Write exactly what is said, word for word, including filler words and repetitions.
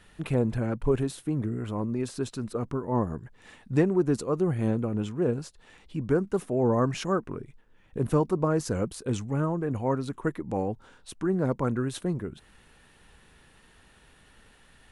Cantab put his fingers on the assistant's upper arm. Then, with his other hand on his wrist, he bent the forearm sharply and felt the biceps, as round and hard as a cricket ball, spring up under his fingers.